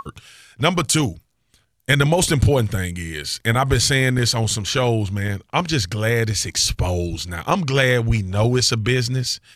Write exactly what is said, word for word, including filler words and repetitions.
Number two, and the most important thing is, and I've been saying this on some shows, man, I'm just glad it's exposed now. I'm glad we know it's a business.